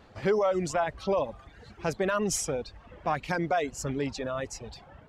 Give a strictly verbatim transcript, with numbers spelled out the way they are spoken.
who owns their club has been answered by Ken Bates and Leeds United.